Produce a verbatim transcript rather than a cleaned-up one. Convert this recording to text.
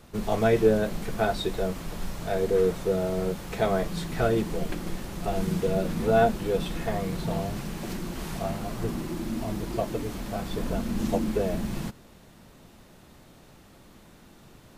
I made a capacitor out of uh, coax cable, and uh, that just hangs on uh, on the top of the capacitor up there.